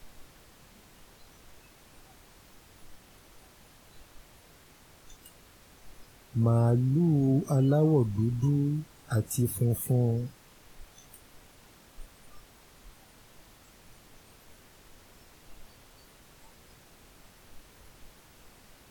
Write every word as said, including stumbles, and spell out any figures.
Màálù aláwọ̀ dúdú àti funfun.